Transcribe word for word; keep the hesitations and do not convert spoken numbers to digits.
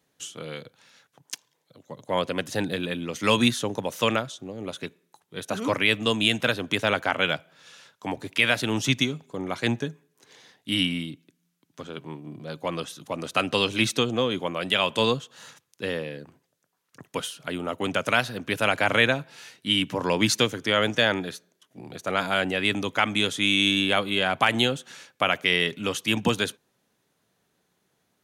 Eh, cuando te metes en, en, en los lobbies son como zonas, ¿no? En las que estás uh-huh. corriendo mientras empieza la carrera. Como que quedas en un sitio con la gente y pues cuando, cuando están todos listos, ¿no? Y cuando han llegado todos, eh, pues hay una cuenta atrás, empieza la carrera y por lo visto efectivamente han, están añadiendo cambios y, y apaños para que los tiempos después